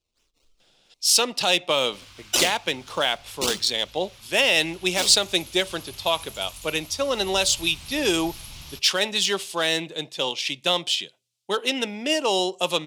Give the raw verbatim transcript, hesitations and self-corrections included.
some type of gap in crap, for example, then we have something different to talk about. But until and unless we do, the trend is your friend until she dumps you. We're in the middle of a